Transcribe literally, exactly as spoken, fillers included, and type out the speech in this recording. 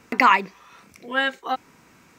guide with uh